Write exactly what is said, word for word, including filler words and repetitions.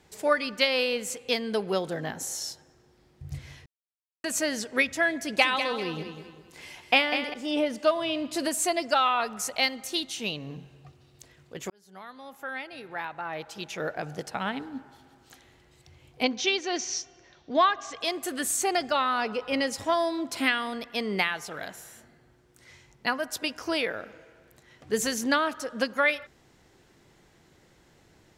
forty days in the wilderness. Jesus has returned to Galilee, and he is going to the synagogues and teaching, which was normal for any rabbi teacher of the time. And Jesus walks into the synagogue in his hometown in Nazareth. Now let's be clear, this is not the great